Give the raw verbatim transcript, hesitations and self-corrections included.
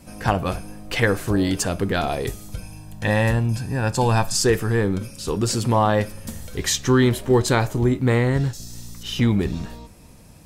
kind of a carefree type of guy. And yeah, that's all I have to say for him. So this is my extreme sports athlete man, Human.